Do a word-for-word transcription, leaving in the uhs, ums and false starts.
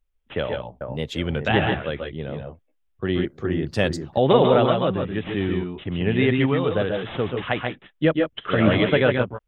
kill, kill niche, even at that, yeah, like, like, you know, you know pretty, pretty, pretty intense. Pretty, Although what I love is just do community, if you will, is that it's so tight. Yep, yep. Crazy. Like, it's like a, like a